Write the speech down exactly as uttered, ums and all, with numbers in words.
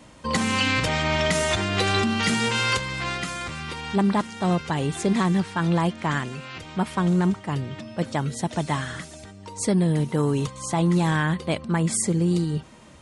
ลำดับต่อไปเชิญทานรับฟังรายการมาฟังน้ำกันประจำสัปดาห์เสนอโดยไสญญาและไมซุลี